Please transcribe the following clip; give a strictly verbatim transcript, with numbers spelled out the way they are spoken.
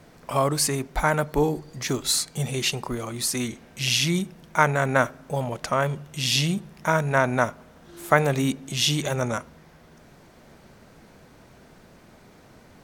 How to say pineapple juice in Haitian Creole? You say jus ananas. One more time, jus ananas. Finally, jus ananas.